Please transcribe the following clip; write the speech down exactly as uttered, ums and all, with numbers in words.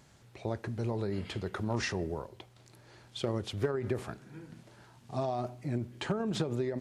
applicability to the commercial world. So it's very different. Uh, in terms of the